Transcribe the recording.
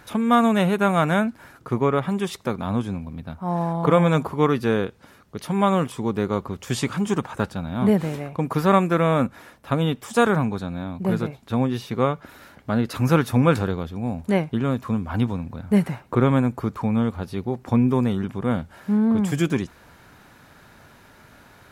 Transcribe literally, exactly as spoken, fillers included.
천만 원에 해당하는 그거를 한 주씩 딱 나눠주는 겁니다. 어. 그러면은 그거를 이제 그 천만 원을 주고 내가 그 주식 한 주를 받았잖아요. 네네네. 그럼 그 사람들은 당연히 투자를 한 거잖아요. 그래서 네네. 정은지 씨가 만약에 장사를 정말 잘해가지고 네. 일 년에 돈을 많이 버는 거야. 네네. 그러면은 그 돈을 가지고 번 돈의 일부를 음. 그 주주들이